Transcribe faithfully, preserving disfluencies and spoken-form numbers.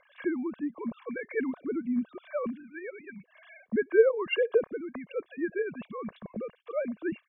Filmmusik und Tonerkennungsmelodien zu Fernsehserien. Mit der Rochette-Melodie platzierte er sich neunzehnhundertdreiundsechzig